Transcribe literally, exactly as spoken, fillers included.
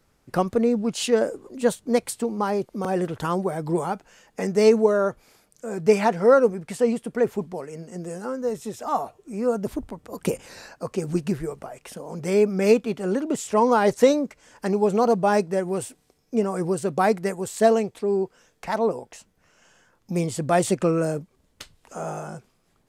company which uh, just next to my, my little town where I grew up, and they were, uh, they had heard of me because I used to play football in, in the, and they said, oh, you are the football, okay, okay, we give you a bike. So they made it a little bit stronger, I think, and it was not a bike that was, you know, it was a bike that was selling through catalogs. Means a bicycle, uh, uh,